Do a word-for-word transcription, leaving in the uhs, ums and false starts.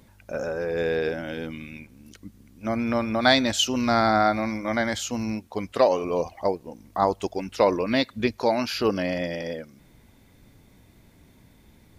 eh, non, non, non hai nessuna, non, non hai nessun controllo, auto, autocontrollo né, né conscio né